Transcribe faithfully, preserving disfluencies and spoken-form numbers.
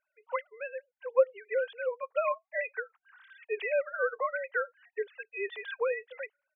a quick minute to what you guys know about Anchor. If you haven't heard about Anchor, it's the easiest way to make